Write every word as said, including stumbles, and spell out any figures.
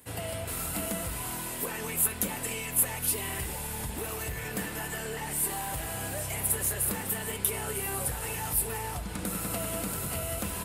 When we forget the infection, will we remember the lesson? If the suspense doesn't kill you, nothing else will.